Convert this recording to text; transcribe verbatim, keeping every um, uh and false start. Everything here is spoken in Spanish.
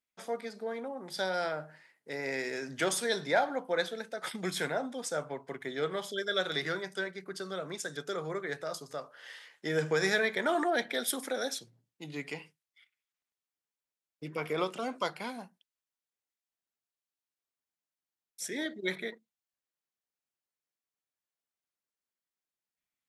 fuck is going on? O sea, eh, yo soy el diablo, por eso él está convulsionando, o sea, por, porque yo no soy de la religión y estoy aquí escuchando la misa, yo te lo juro que yo estaba asustado. Y después dijeron y que no, no, es que él sufre de eso. Y yo, ¿y qué? ¿Y para qué lo traen para acá? Sí, porque es que